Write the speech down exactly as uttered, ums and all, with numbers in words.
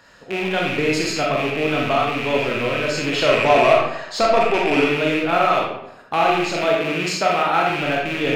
Unang beses na pagpupo ng Banging Governor na si Michelle Bala sa pagpupulong ngayong araw. Ayon sa mga ekonomista, maaaring manatili